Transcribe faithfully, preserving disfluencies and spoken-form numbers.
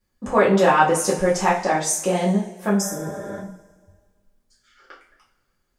Important job is to protect our skin from sun.